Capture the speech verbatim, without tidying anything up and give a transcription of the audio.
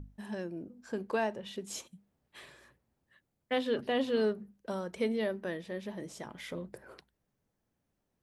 很很怪的事情。但是但是呃，天津人本身是很享受的。